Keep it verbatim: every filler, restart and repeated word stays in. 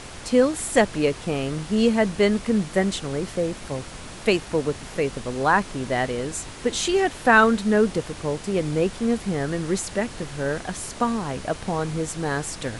Till Sepia came, he had been conventionally faithful. Faithful with the faith of a lackey, that is, but she had found no difficulty in making of him, in respect of her, a spy upon his master.